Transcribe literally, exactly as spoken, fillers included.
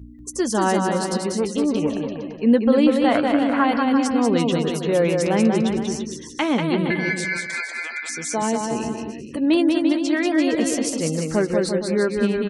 His desire was to visit India, in the belief that he had in his knowledge of its various languages, and in the society, the means of materially assisting the progress of European